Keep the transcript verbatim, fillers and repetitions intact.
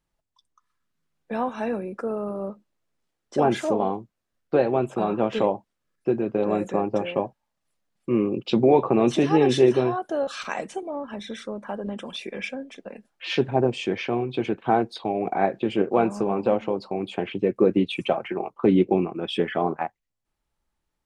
然后还有一个教万磁授王，对，万磁王啊，对教授，对对对，万对磁对对，王教授。嗯，只不过可能最其他的是近这段他的孩子吗？还是说他的那种学生之类的？是他的学生，就是他从哎，就是万磁王教哦授从全世界各地去找这种特异功能的学生来